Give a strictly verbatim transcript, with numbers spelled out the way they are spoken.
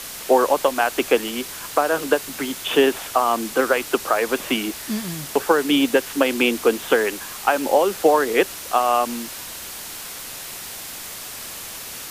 or automatically, parang that breaches um, the right to privacy. Mm-mm. So for me, that's my main concern. I'm all for it. Um,